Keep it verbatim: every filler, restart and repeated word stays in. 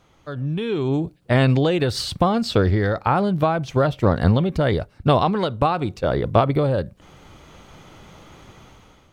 Our new and latest sponsor here, Island Vibes Restaurant. And let me tell you, no, I'm going to let Bobby tell you. Bobby, go ahead.